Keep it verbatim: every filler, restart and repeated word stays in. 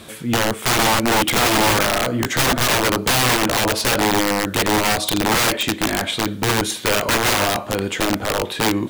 you're following, when you turn your, uh, your turn power with a bend, all of a sudden you're getting lost in the mix, you can actually boost the overall output of the trim pedal to